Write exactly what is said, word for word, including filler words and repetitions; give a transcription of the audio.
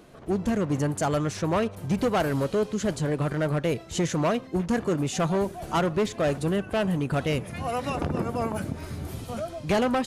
উদ্ধার অভিযান চালানোর সময় দ্বিতীয়বারের মতো তুষারঝড়ের ঘটনা ঘটে। সে সময় উদ্ধারকর্মী সহ আরো বেশ কয়েকজনের প্রাণহানি ঘটে। গেল মাস